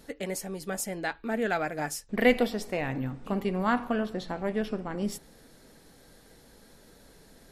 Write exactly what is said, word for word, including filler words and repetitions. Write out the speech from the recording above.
En esa misma senda, Mariola Vargas. Retos este año. Continuar con los desarrollos urbanísticos.